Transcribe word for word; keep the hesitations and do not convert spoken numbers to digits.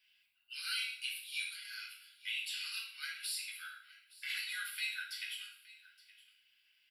Why, if you have a top wide receiver at your fingertips,